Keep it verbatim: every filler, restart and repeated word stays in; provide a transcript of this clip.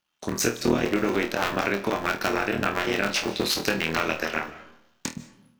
Kontzeptua hirurogeita hamarreko hamarkadaren amaieran sortu zuten Ingalaterran.